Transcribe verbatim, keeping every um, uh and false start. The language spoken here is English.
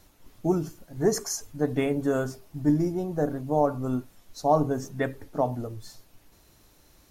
Wolf risks the dangers believing the reward will solve his debt problems.